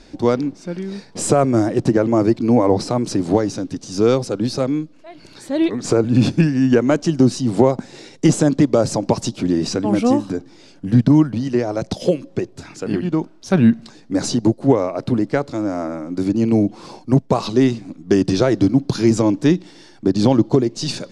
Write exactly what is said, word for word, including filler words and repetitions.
Antoine. Salut. Sam est également avec nous. Alors Sam, c'est voix et synthétiseur. Salut Sam. Salut. Salut. Il y a Mathilde aussi, voix et synthé basse en particulier. Salut. Bonjour. Mathilde. Ludo, lui, il est à la trompette. Salut oui. Ludo. Salut. Merci beaucoup à, à tous les quatre hein, de venir nous, nous parler ben, déjà et de nous présenter, ben, disons, le collectif